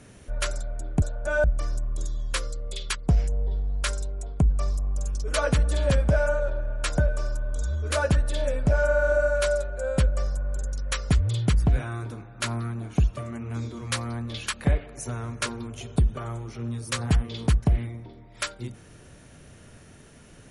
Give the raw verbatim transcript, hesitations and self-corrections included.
Взглядом манишь, ты меня дурманишь. Как заполучить тебя уже не знаю. Ты и